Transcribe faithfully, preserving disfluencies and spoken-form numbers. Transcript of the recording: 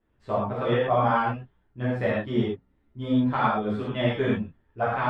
สองพันสิบเอ็ดประมาณ หนึ่งแสน กีบยิ่งค่าเบอร์สุดใหญ่ขึ้นราคา